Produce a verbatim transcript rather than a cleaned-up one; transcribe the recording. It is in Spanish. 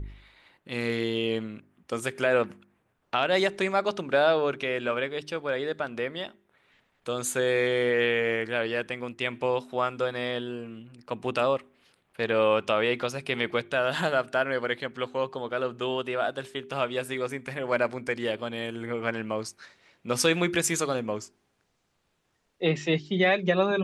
Eh, entonces, claro, ahora ya estoy más acostumbrado porque lo habré hecho por ahí de pandemia. Entonces, claro, ya tengo un tiempo jugando en el computador. Pero todavía hay cosas que me cuesta adaptarme. Por ejemplo, juegos como Call of Duty, Battlefield, todavía sigo sin tener buena puntería con el, con el mouse. No soy muy preciso con el mouse. Eh, sí, es que ya, ya lo de